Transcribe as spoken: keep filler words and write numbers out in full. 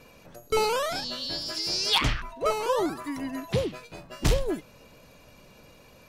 Yeah! Woohoo!